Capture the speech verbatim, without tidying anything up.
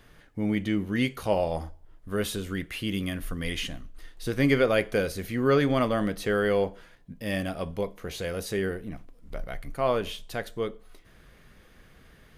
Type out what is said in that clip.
when we do recall versus repeating information. So think of it like this. If you really want to learn material in a book per se, let's say you're, you know, back in college, textbook,